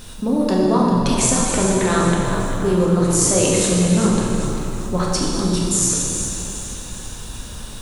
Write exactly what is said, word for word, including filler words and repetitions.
More than one picks up from the ground, we will not say from the mud, what he eats.